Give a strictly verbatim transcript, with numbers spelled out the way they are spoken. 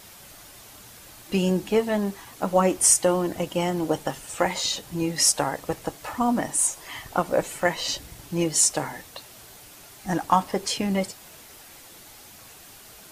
being given a white stone again with a fresh new start, with the promise of a fresh new start, an opportunity